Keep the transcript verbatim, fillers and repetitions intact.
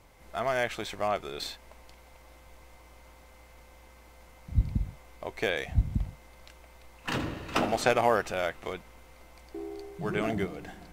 I might actually survive this. Okay. Almost had a heart attack, but we're doing good.